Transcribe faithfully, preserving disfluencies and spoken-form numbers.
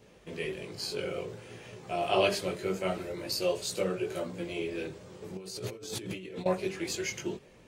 dating. So uh, Alex, my co-founder, and myself started a company that was supposed to be a market research tool.